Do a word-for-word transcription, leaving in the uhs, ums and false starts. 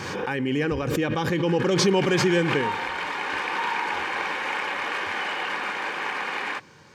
a Emiliano García Paje como próximo presidente.